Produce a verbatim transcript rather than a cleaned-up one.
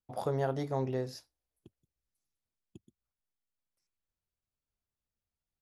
Première ligue anglaise.